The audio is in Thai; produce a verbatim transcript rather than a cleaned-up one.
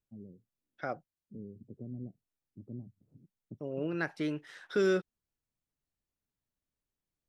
นั่นเลยครับเออแต่ก็นั่นแหละมันก็หนักโอ้หนักจริงคือ